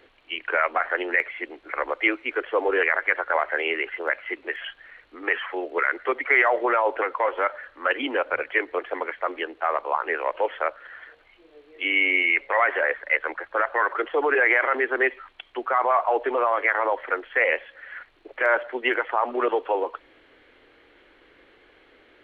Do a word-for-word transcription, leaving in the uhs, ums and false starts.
i que va tenir un èxit relatiu, i Cançó d'amor i de guerra, que és el que va tenir un èxit més, més fulgurant. Tot i que hi ha alguna altra cosa, Marina, per exemple, em sembla que està ambientada a Blanes, a la Tossa, i, però vaja, és, és en castellà, però la Cançó d'amor i de guerra, a més a més, tocava el tema de la guerra del francès, que es podia agafar amb una doble lectura.